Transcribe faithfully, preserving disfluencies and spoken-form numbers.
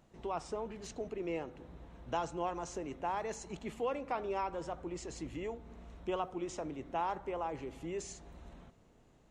Situação de descumprimento das normas sanitárias e que foram encaminhadas à Polícia Civil, pela Polícia Militar, pela A G F I S,